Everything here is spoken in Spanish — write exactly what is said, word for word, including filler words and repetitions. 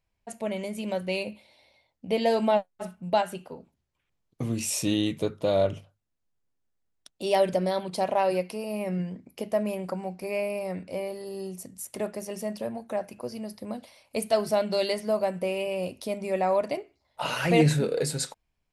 las ponen encima de, de lo más básico. Uy, sí, total. Y ahorita me da mucha rabia que, mm, que también como que el, creo que es el Centro Democrático, si no estoy mal, está usando el eslogan de ¿quién dio la orden? Ay, Pero eso, eso es.